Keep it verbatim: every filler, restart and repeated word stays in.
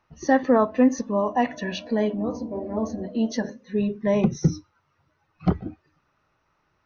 Several principal actors played multiple roles in each of the three plays.